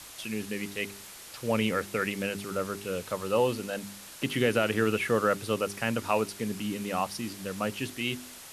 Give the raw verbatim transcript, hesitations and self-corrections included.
afternoons maybe take twenty or thirty minutes or whatever to cover those, and then get you guys out of here with a shorter episode. That's kind of how it's going to be in the off season. There might just be